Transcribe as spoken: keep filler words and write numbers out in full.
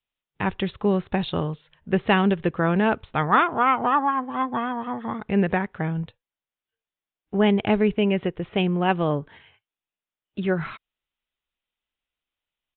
after-school specials, the sound of the grown-ups the rah, rah, rah, rah, rah, rah, rah, in the background. When everything is at the same level, your